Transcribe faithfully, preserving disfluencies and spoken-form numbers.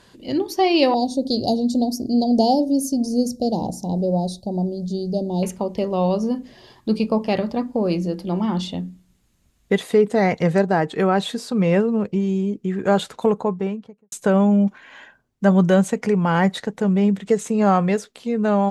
Eu não sei, eu acho que a gente não, não deve se desesperar, sabe? Eu acho que é uma medida mais cautelosa do que qualquer outra coisa, tu não acha? Perfeito, é, é verdade. Eu acho isso mesmo, e, e eu acho que tu colocou bem que a questão da mudança climática também, porque assim, ó, mesmo que não